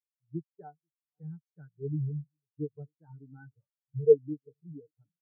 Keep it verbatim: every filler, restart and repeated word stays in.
विचार काँचका गोली हुन् जो बच्चाहरूमा धेरै लोकप्रिय छन्।